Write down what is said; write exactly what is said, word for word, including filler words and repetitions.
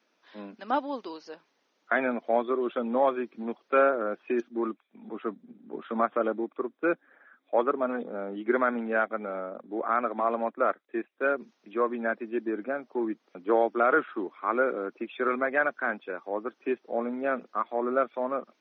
Nima bo'ldi o'zi? Aynan hozir o'sha nozik nuqta ses bo'lib o'sha o'sha masala bo'lib turibdi. Hozir mana yigirma mingga yaqin bu aniq ma'lumotlar testda ijobiy natija bergan Covid javoblari shu. Hali tekshirilmagani qancha? Hozir test olingan aholilar soni